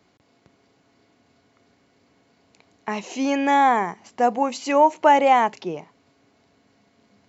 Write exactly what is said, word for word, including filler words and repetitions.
афина с тобой все в порядке